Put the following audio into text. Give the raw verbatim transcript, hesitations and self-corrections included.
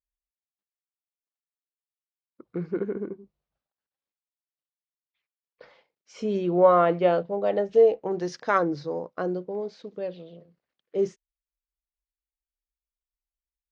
Sí, igual, ya con ganas de un descanso. Ando como súper